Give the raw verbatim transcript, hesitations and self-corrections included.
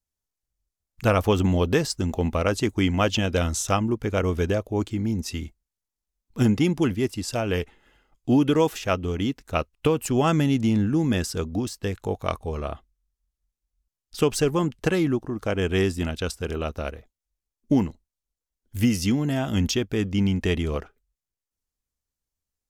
Dar a fost modest în comparație cu imaginea de ansamblu pe care o vedea cu ochii minții. În timpul vieții sale, Woodruff și-a dorit ca toți oamenii din lume să guste Coca-Cola. Să observăm trei lucruri care reies din această relatare. unu. Viziunea începe din interior.